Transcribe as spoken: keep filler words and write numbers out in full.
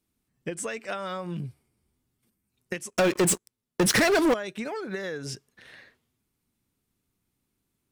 It's like um, it's uh, it's it's kind of like, you know what it is.